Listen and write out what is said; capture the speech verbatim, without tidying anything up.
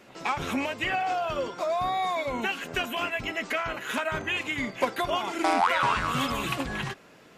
احمدیو دغه ځوانه کې کار خرابېږي